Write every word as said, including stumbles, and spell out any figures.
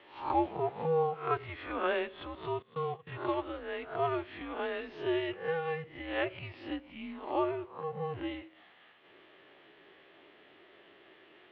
Oh oh oh, petit furet, tout autour du cordonnet, quand le furet s'est arrêté, à qui s'est dit recommandé.